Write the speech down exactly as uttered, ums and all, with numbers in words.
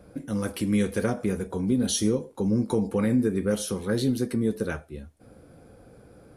en la quimioteràpia de combinació com un component de diversos règims de quimioteràpia.